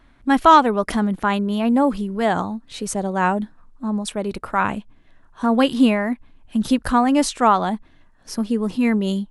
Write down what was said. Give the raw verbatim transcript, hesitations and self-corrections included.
"My father will come and find me. I know he will," she said aloud, almost ready to cry. "I'll wait here and keep calling Estralla so he will hear me."